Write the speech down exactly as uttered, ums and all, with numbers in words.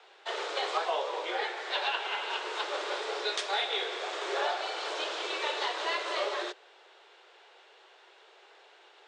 Oh, here. That's tiny.